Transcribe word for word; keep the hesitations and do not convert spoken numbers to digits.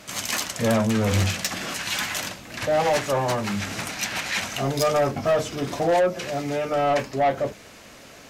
Yeah, we're ready. Channels are on. I'm gonna press record and then uh, like a